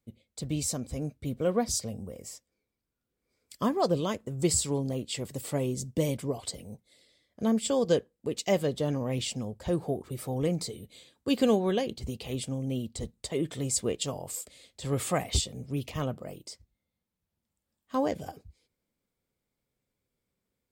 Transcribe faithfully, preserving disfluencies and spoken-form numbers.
to be something people are wrestling with. I rather like the visceral nature of the phrase bed rotting, and I'm sure that whichever generational cohort we fall into, we can all relate to the occasional need to totally switch off, to refresh and recalibrate. However,